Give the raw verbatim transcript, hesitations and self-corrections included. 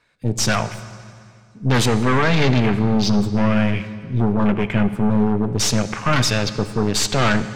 itself. There's a variety of reasons why you want to become familiar with the sale process before you start.